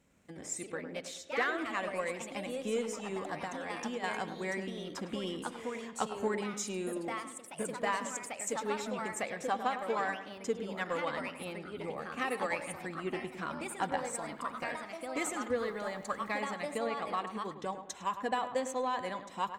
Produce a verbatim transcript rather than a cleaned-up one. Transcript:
in the super niche down categories, and it gives you a better idea of where you need to be according to the best situation you can set yourself up for to be number one in your category and for you to become a best-selling author. This is really, really important, guys, and I feel like a lot of people don't talk about this a lot. They don't talk